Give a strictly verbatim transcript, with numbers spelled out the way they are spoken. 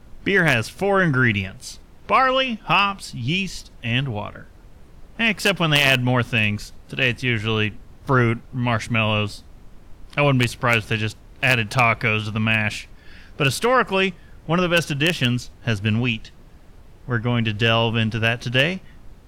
Beer has four ingredients: barley, hops, yeast, and water. Except when they add more things. Today it's usually fruit, marshmallows. I wouldn't be surprised if they just added tacos to the mash. But historically, one of the best additions has been wheat. We're going to delve into that today